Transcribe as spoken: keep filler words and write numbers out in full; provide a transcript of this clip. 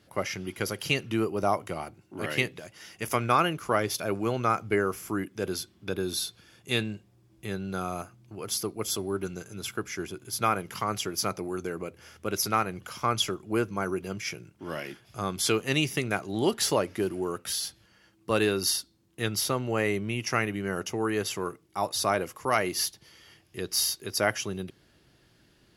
question because I can't do it without God. Right. I can't. If I'm not in Christ, I will not bear fruit that is that is in in uh, what's the what's the word in the in the scriptures? It's not in concert. It's not the word there, but but it's not in concert with my redemption. Right. Um, so anything that looks like good works, but is in some way me trying to be meritorious or outside of Christ, it's it's actually an.